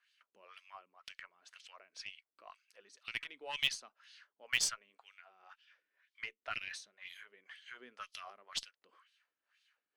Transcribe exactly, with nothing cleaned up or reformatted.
puolelle maailmaa tekemään sitä forensiikkaa. Eli ainakin niin kuin omissa, omissa niin kuin, ää, mittareissa niin hyvin, hyvin tota, arvostettu